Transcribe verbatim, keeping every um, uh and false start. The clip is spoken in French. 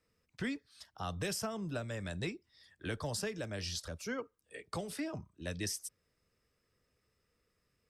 Puis, en décembre de la même année, le Conseil de la magistrature confirme la destination